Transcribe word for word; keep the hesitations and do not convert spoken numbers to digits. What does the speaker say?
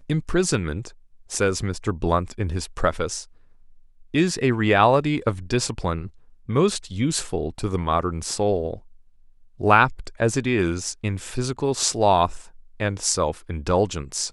Imprisonment, says Mister Blunt in his preface, is a reality of discipline most useful to the modern soul, lapped as it is in physical sloth and self-indulgence.